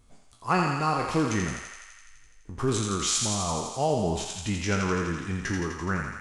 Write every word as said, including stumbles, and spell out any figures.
I am not a clergyman." The prisoner's smile almost degenerated into a grin.